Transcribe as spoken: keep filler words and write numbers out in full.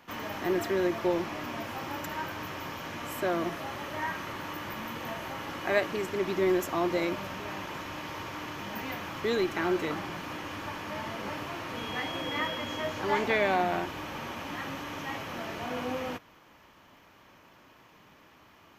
and it's really cool. So I bet he's going to be doing this all day. Really talented. I wonder uh,